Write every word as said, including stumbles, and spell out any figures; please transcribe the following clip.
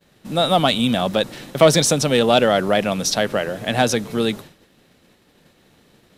not, not my email, but if I was going to send somebody a letter, I'd write it on this typewriter, and has a really